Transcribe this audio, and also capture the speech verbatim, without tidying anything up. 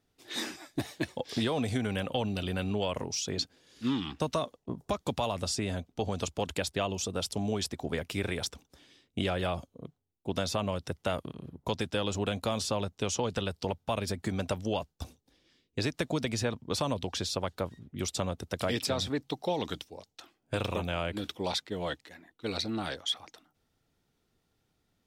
Jouni Hynynen, onnellinen nuoruus siis. Mm. Tota, pakko palata siihen, puhuin tuossa podcastin alussa tästä sun muistikuvia kirjasta. Ja, ja kuten sanoit, että kotiteollisuuden kanssa olette jo soitelleet tuolla parisenkymmentä vuotta. Ja sitten kuitenkin siellä sanotuksissa, vaikka just sanoit, että kaikki... Itse asiassa vittu kolmekymmentä vuotta. Herranen aika. Nyt kun laski oikein, niin kyllä se näin on, saatana.